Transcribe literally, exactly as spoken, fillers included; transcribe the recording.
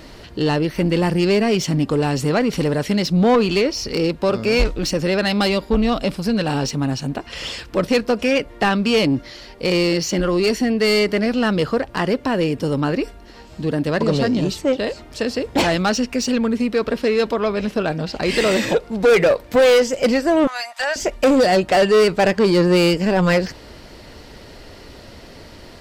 la Virgen de la Ribera y San Nicolás de Bari, celebraciones móviles eh, porque uh-huh. se celebran en mayo y junio en función de la Semana Santa. Por cierto que también eh, se enorgullecen de tener la mejor arepa de todo Madrid durante varios años. Sí, sí, sí. Además es que es el municipio preferido por los venezolanos. Ahí te lo dejo. Bueno, pues en estos momentos el alcalde de Paracollos de Gramaes